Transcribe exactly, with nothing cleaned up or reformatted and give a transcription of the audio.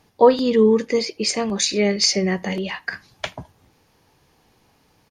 Ohi hiru urtez izango ziren senatariak.